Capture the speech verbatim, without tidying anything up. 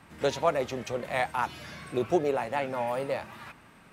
โดยเฉพาะในชุมชนแออัดหรือผู้มีรายได้น้อยเนี่ย